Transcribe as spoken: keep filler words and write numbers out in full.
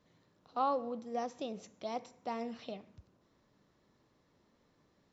How would the things get done here?